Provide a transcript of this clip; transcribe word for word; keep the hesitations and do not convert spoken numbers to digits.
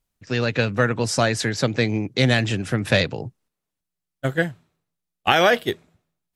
like a vertical slice or something in engine from Fable. Okay, I like it.